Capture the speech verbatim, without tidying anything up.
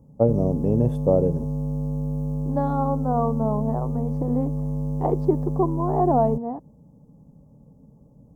Mas não, nem na história, né? Não, não, não. Realmente ele é tido como um herói, né?